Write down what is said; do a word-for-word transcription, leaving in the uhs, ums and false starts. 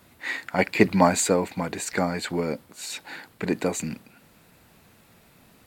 I kid myself my disguise works, but it doesn't.